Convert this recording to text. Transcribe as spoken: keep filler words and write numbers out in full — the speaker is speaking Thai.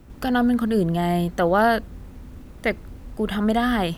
ก็น้ำเป็นคนอื่นไงแต่ว่าแต่กูทำไม่ได้